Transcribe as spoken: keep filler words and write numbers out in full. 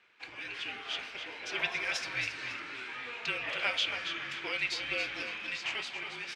So everything has to be done without action. But I need to learn that I need to trust my voice.